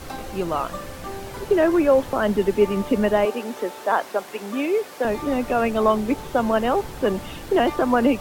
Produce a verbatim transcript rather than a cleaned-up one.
your life. You know, we all find it a bit intimidating to start something new. So, you know, going along with someone else and, you know, someone who